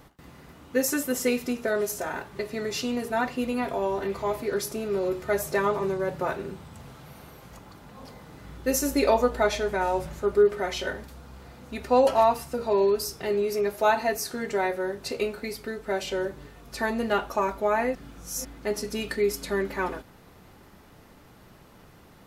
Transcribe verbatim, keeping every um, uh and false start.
This is the safety thermostat. If your machine is not heating at all in coffee or steam mode, press down on the red button. This is the overpressure valve for brew pressure. You pull off the hose and using a flathead screwdriver to increase brew pressure, turn the nut clockwise, and to decrease, turn counter.